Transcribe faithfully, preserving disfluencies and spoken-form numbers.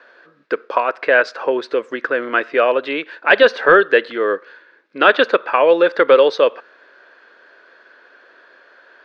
the podcast host of Reclaiming My Theology. I just heard that you're not just a power lifter, but also a